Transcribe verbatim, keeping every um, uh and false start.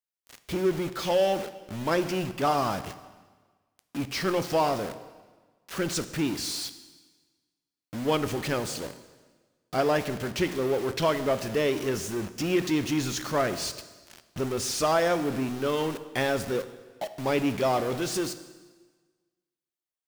He would be called Mighty God, Eternal Father, Prince of Peace, Wonderful Counselor. I like in particular what we're talking about today is the deity of Jesus Christ. The Messiah would be known as the Mighty God, or this is